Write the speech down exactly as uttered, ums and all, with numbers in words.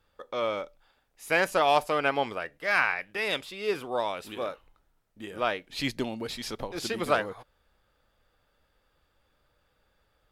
uh, Sansa also in that moment was like, God damn, she is raw as yeah. fuck. Yeah, like she's doing what she's supposed to. She be was doing. like,